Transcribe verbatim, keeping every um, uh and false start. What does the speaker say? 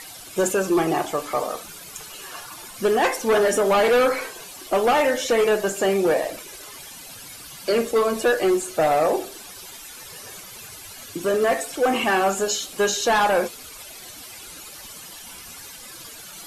This is my natural color. The next one is a lighter, a lighter shade of the same wig. Influencer Inspo. The next one has the, sh the shadow.